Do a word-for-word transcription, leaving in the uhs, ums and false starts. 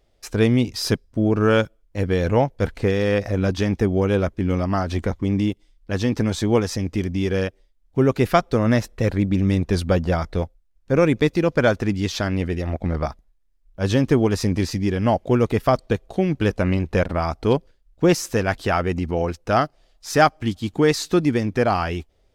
estremi, seppur è vero, perché la gente vuole la pillola magica, quindi la gente non si vuole sentir dire quello che hai fatto non è terribilmente sbagliato, però ripetilo per altri dieci anni e vediamo come va. La gente vuole sentirsi dire no, quello che hai fatto è completamente errato, questa è la chiave di volta, se applichi questo diventerai